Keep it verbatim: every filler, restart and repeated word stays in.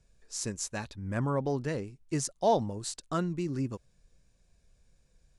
since that memorable day is almost unbelievable.